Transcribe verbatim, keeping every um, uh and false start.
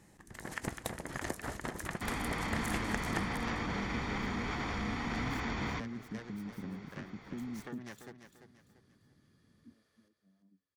Что меня все